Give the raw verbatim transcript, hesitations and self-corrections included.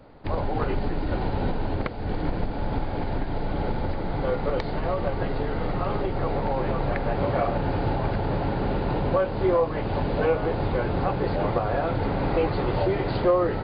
already successful. So first now that they do only come all on that they go. Once you all reach the surface, go up this conveyor into the huge storage